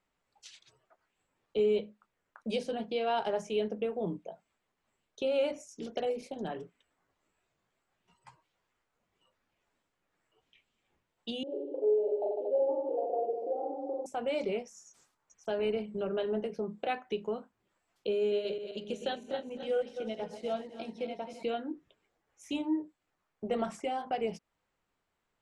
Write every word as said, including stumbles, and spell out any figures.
Eh, y eso nos lleva a la siguiente pregunta. ¿Qué es lo tradicional? Y saberes, saberes normalmente que son prácticos, eh, y que se han transmitido de generación en generación sin demasiadas variaciones.